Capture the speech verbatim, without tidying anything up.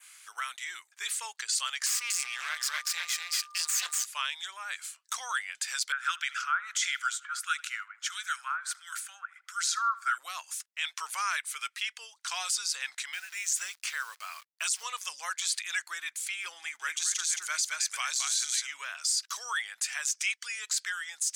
around you. They focus on exceeding your expectations and simplifying your life. Corient has been helping high achievers just like you enjoy their lives more fully, preserve their wealth, and provide for the people, causes, and communities they care about. As one of the largest integrated fee-only registered, registered investment, investment advisors, advisors in the U S, Corient has deeply experienced